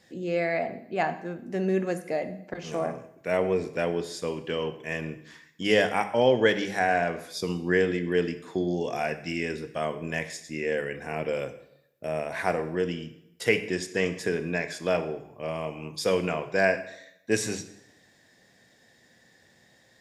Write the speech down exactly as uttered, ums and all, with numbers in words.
year. And yeah, the, the mood was good for sure. Wow, that was that was so dope. And yeah, I already have some really, really cool ideas about next year and how to uh, how to really take this thing to the next level. Um, so no, that this is